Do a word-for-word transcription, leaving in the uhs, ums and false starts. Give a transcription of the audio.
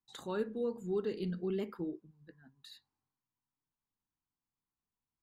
Treuburg wurde in Olecko umbenannt.